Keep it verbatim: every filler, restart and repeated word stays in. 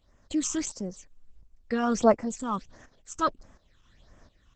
Two sisters, girls like herself. Stop